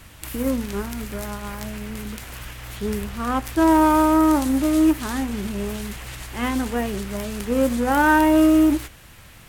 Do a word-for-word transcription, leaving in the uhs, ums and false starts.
You're my bride. She hopped on behind him, and away they did ride.